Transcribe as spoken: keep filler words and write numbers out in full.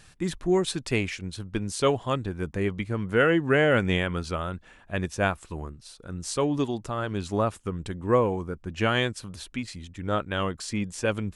These poor cetaceans have been so hunted that they have become very rare in the Amazon and its affluents, and so little time is left them to grow that the giants of the species do not now exceed seven